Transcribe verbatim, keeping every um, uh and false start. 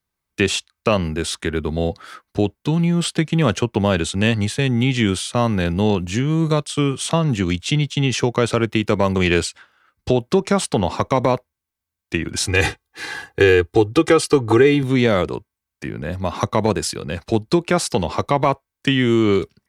って知ったんですけれども、ポッドニュース的にはちょっと前ですね、にせんにじゅうさんねんのじゅうがつさんじゅういちにちに紹介されていた番組です。ポッドキャストの墓場っていうですね、えー、ポッドキャストグレイブヤードっていうね、まあ墓場ですよね。ポッドキャストの墓場っていう